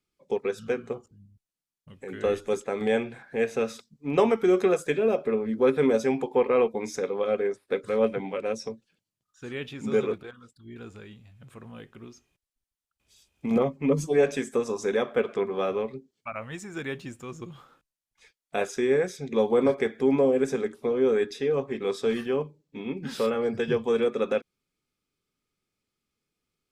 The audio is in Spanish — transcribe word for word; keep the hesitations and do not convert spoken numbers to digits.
por respeto. Ok. Entonces, pues también esas, no me pidió que las tirara, pero igual se me hacía un poco raro conservar este pruebas de embarazo. Sería De chistoso que re- todavía las tuvieras ahí, en forma de cruz. no, no sería chistoso, sería perturbador. Para mí sí sería chistoso. Así es, lo bueno que tú no eres el exnovio de Chio y lo soy yo. Mm, solamente yo podría tratar